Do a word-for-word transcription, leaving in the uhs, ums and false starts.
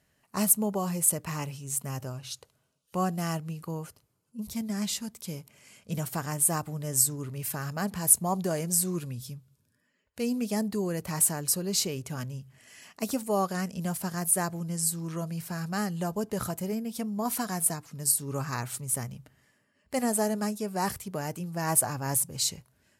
از مباحثه پرهیز نداشت. با نرمی گفت این که نشد که، اینا فقط زبون زور میفهمن، پس مام دائم زور میگیم. به این میگن دوره تسلسل شیطانی. اگه واقعا اینا فقط زبون زور رو میفهمن، لابد به خاطر اینه که ما فقط زبون زور رو حرف میزنیم. به نظر من یه وقتی باید این وضع عوض بشه.